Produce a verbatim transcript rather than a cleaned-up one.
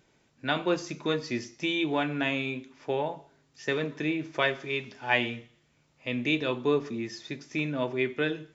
Number Sequence is T one nine four seven three five eight I and date of birth is sixteen of April